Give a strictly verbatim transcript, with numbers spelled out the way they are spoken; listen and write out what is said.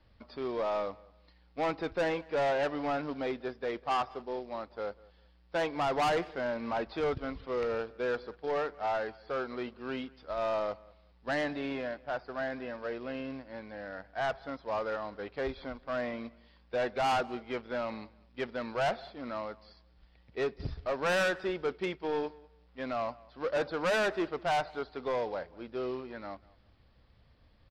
To uh, want to thank uh, everyone who made this day possible. Want to thank my wife and my children for their support. I certainly greet uh, Randy and Pastor Randy and Raylene in their absence while they're on vacation, praying that God would give them give them rest. You know, it's it's a rarity, but people, you know, it's a rarity for pastors to go away. We do, you know.